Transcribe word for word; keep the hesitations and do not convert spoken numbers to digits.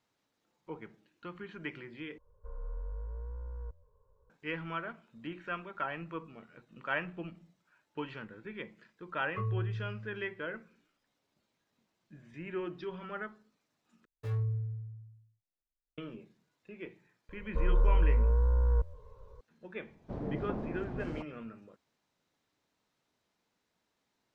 Okay, तो फिर से देख लीजिए, ये हमारा डी एग्जाम का करेंट करेंट पोजीशन था, ठीक है। तो करेंट पोजीशन से लेकर जीरो जो हमारा नहीं है, ठीक है, फिर भी जीरो को हम लेंगे, okay, because zero is the minimum number.